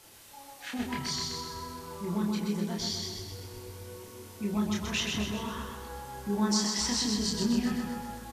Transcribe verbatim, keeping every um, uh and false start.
Focus. You want to be the best. You want to push it forward. You want success in this dunya.